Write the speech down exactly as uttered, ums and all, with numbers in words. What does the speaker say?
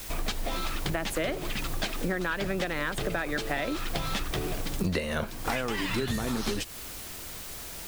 That's it? You're not even gonna ask about your pay? Damn. I already did my negotiation.